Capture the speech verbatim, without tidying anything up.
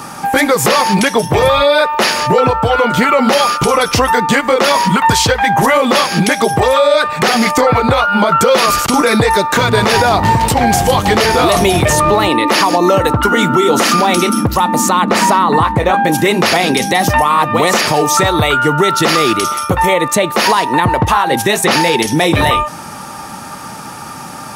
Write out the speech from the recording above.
Fingers up, nigga, what? Roll up on them, get them up. Pull that trigger, give it up. Lift the Chevy grill up, nigga, what? Got me throwing up my dubs. Through that nigga cutting it up. Tunes fucking it up. Let me explain it. How I love the three wheels swinging. Drop it side to side, lock it up and then bang it. That's Ride West Coast, L A originated. Prepare to take flight and I'm the pilot designated. Melee.